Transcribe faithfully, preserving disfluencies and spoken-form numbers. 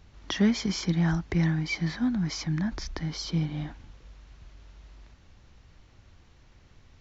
джесси сериал первый сезон восемнадцатая серия